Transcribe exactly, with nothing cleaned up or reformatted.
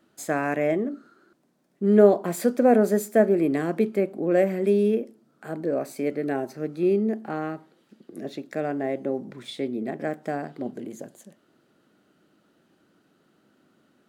sáren. No a sotva rozestavili nábytek, ulehli a bylo asi jedenáct hodin a říkala najednou bušení na data, mobilizace.